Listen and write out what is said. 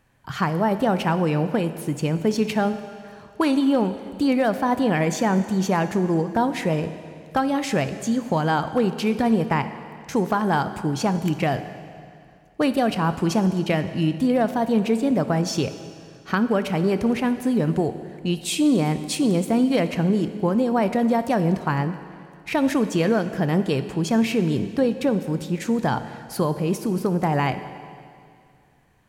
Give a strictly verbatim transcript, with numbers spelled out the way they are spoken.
海外调查委员会此前分析称，为利用地热发电而向地下注入高水、高压水，激活了未知断裂带，触发了浦项地震。为调查浦项地震与地热发电之间的关系，韩国产业通商资源部于去年去年三月成立国内外专家调研团。上述结论可能给浦项市民对政府提出的索赔诉讼带来